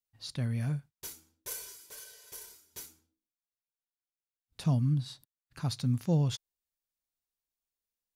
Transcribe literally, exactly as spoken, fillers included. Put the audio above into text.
stereo. Tom's Custom four